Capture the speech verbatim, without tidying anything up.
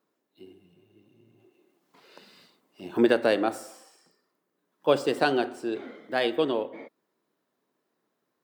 えー、褒めたたえます。こうしてさんがつだいごの